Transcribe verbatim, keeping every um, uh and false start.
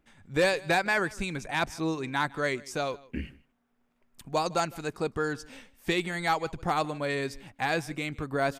That, that Mavericks team is absolutely not great. So, well done for the Clippers, figuring out what the problem is as the game progressed.